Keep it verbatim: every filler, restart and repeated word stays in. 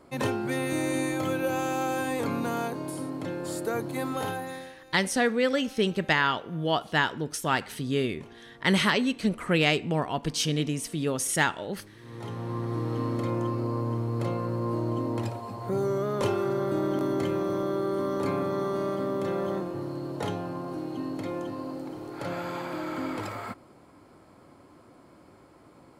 And so really think about what that looks like for you and how you can create more opportunities for yourself.